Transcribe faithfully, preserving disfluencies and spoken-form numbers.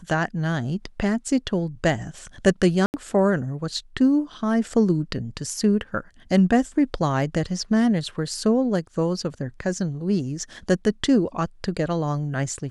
That night, Patsy told Beth that the young foreigner was too highfalutin to suit her, and Beth replied that his manners were so like those of their cousin Louise that the two ought to get along nicely